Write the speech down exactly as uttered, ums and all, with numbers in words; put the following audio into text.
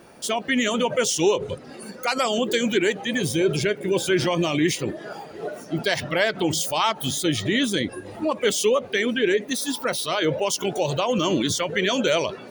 Isso é uma opinião de uma pessoa, pô. Cada um tem o direito de dizer, do jeito que vocês jornalistas interpretam os fatos, vocês dizem, uma pessoa tem o direito de se expressar. Eu posso concordar ou não, isso é a opinião dela.